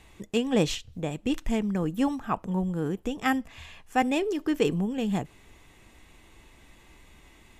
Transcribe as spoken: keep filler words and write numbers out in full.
English để biết thêm nội dung học ngôn ngữ tiếng Anh. Và nếu như quý vị muốn liên hệ